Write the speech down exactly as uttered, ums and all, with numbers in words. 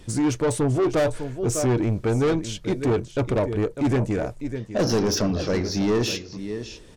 e eles possam voltar a ser independentes e ter a própria identidade. A denegação de freguesias